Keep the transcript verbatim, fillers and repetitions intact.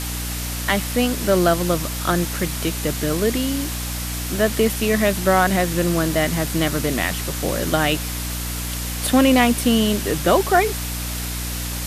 I think the level of unpredictability that this year has brought has been one that has never been matched before. Like twenty nineteen, though crazy,